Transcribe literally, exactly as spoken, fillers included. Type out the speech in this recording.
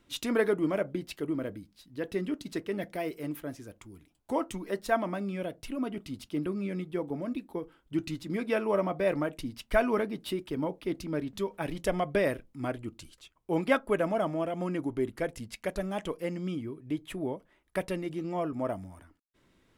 Chitimre ga dwe mar abich ka dwe mar abich. Jatend jotich e Kenya kae en Francis Atwoli. Kotu e chama mang'iyo ratiro ma jotich kendo ng'iyo ni jogo mondiko jotich miyo gi alwora maber mar tich kaluwore gi chike ma oketi marito arita maber mar jotich. Onge akweda mora mora monego bed kar tich kata ng'ato en miyo, dichuo kata nigi ng'ol mora mora.